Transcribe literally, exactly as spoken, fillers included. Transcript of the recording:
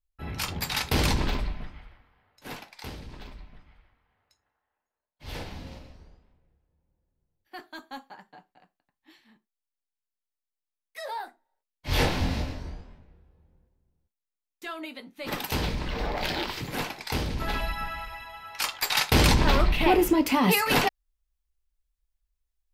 Don't even think. Okay. What is my task? Here we go.